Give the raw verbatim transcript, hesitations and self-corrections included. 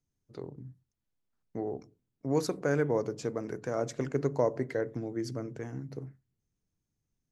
तो वो वो सब पहले बहुत अच्छे बनते थे, आजकल के तो कॉपी कैट मूवीज बनते हैं तो।